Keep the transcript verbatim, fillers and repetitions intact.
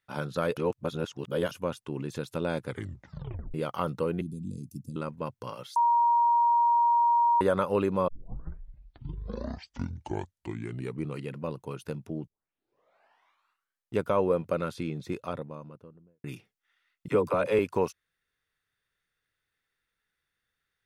Hän sai oppasneskuta vastuullisesta lääkärin ja antoi niiden leikitellä vapaasti. Jana oli maalaisten kattojen ja vinojen valkoisten puut. Ja kauempana siinsi arvaamaton meri, joka ei koskaan